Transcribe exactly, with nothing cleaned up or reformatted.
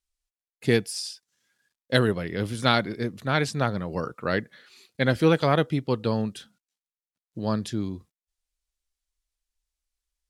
kids, everybody. If it's not, if not, it's not going to work, right? And I feel like a lot of people don't want to